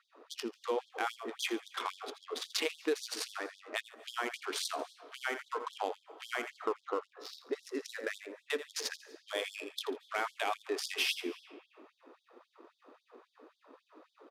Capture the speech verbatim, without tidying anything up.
to go out into the cosmos, take this assignment and find yourself, find your call, find your purpose. This is a magnificent way to round out this issue.